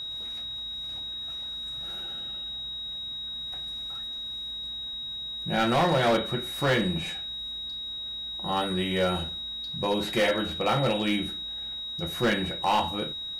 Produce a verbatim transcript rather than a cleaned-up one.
Now normally I would put fringe on the uh, bow scabbards, but I'm going to leave the fringe off of it